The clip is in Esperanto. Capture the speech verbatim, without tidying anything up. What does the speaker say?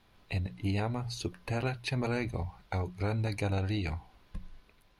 En iama subtera ĉambrego aŭ granda galerio.